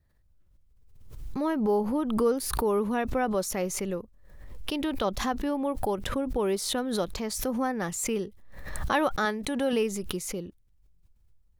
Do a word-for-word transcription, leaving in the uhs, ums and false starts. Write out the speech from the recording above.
মই বহুত goal score হোৱাৰ পৰা বচাইছিলোঁ কিন্তু তথাপিও মোৰ কঠোৰ পৰিশ্ৰম যথেষ্ট হোৱা নাছিল আৰু আনটো দলেই জিকিছিল।